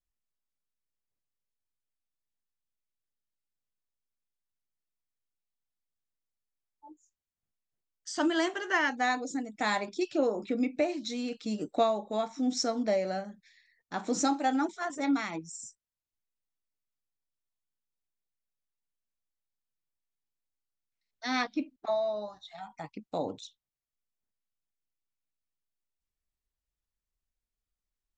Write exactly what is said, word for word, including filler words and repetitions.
Só me lembra da, da água sanitária aqui que eu, que eu me perdi aqui. Qual, qual a função dela? A função para não fazer mais. Ah, que pode. Ah, tá, que pode.